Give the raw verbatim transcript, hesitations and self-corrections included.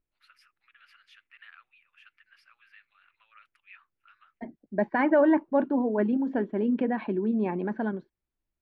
مسلسل كوميدي مثلا شدنا قوي او شد الناس قوي زي ما ما وراء الطبيعه، فاهمه؟ بس عايزه اقول لك برضه هو ليه مسلسلين كده حلوين، يعني مثلا